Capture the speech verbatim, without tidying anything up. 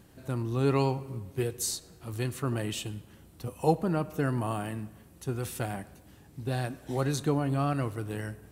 them little bits of information to open up their mind to the fact that what is going on over there